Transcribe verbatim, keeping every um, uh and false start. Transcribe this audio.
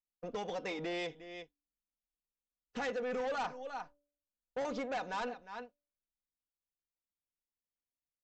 ทำตัวปกติดีใครจะไปรู้ล่ะโอ้คิดแบบนั้น